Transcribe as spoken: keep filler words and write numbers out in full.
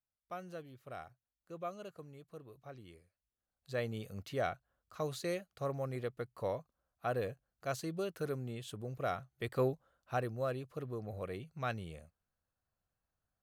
"पान्जाबीफ्रा गोबां रोखोमनि फोरबो फालियो, जायनि ओंथिया खावसे धर्मनिरपेक्ष आरो गासैबो धोरोमनि सुबुंफ्रा बेखौ हारिमुआरि फोरबो महरै मानियो।"